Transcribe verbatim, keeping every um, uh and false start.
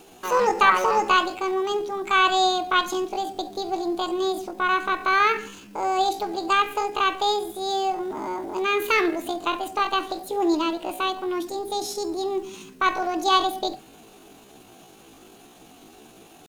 Absolut, absolut, adică în momentul în care pacientul respectiv îl internezi sub parafa ta, ești obligat să-l tratezi în ansamblu, să-i tratezi toate afecțiunile, adică să ai cunoștințe și din patologia respectivă.